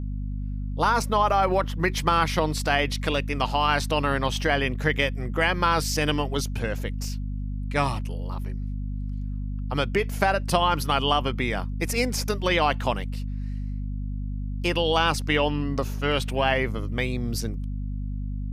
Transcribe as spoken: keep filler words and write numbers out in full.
Last night I watched Mitch Marsh on stage collecting the highest honour in Australian cricket, and Grandma's sentiment was perfect. God love him. I'm a bit fat at times and I love a beer. It's instantly iconic. It'll last beyond the first wave of memes and